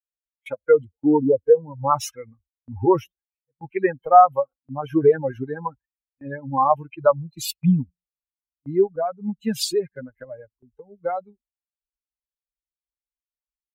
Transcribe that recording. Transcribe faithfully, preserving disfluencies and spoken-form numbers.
chapéu de couro e até uma máscara no, no rosto, porque ele entrava na Jurema. A Jurema é uma árvore que dá muito espinho. E o gado não tinha cerca naquela época. Então o gado